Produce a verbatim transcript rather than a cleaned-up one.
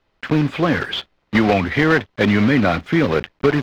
Between flares. You won't hear it and you may not feel it, but it's